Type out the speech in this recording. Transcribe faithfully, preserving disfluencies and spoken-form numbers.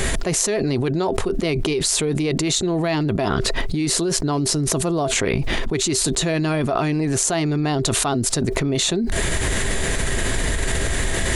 They certainly would not put their gifts through the additional roundabout, useless nonsense of a lottery, which is to turn over only the same amount of funds to the Commission.